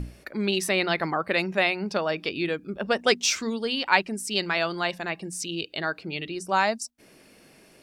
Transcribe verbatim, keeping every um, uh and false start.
me saying like a marketing thing to like get you to, but like truly I can see in my own life and I can see in our community's lives,